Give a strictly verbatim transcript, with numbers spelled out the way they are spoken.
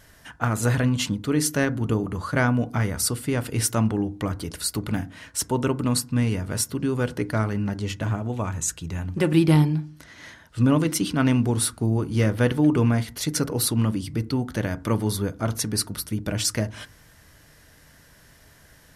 A zahraniční turisté budou do chrámu Hagia Sofia v Istanbulu platit vstupné. S podrobnostmi je ve studiu Vertikály Naděžda Hávová. Hezký den. Dobrý den. V Milovicích na Nymbursku je ve dvou domech třicet osm nových bytů, které provozuje arcibiskupství pražské.